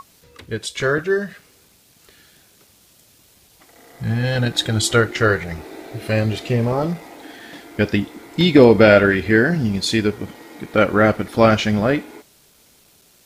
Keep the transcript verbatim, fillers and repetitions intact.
its charger, and it's going to start charging. The fan just came on. Got the Ego battery here. You can see the get that rapid flashing light.